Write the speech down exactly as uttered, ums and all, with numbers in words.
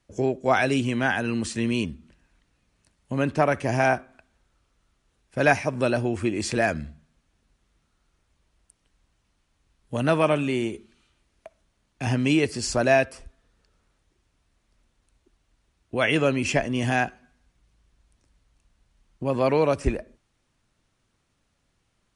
وعليهما على المسلمين، ومن تركها فلا حظ له في الإسلام. ونظرا لأهمية الصلاة وعظم شأنها وضرورة